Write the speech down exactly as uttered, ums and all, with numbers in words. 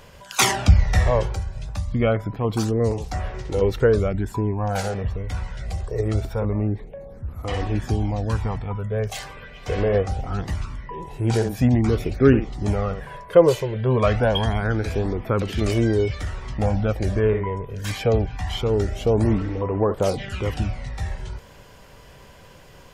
Oh, you guys the coaches alone. No, it was crazy. I just seen Ryan Anderson, and he was telling me um, he seen my workout the other day. And man, I, he didn't see me miss a three. You know, coming from a dude like that, Ryan Anderson, the type of shooter he is, you know, I'm definitely big, and, and he showed showed showed me, you know, the work I definitely